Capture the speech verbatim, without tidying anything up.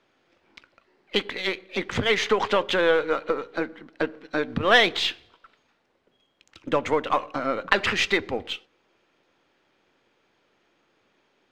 Ik, ik, ik vrees toch dat uh, het, het, het beleid, dat wordt uh, uitgestippeld.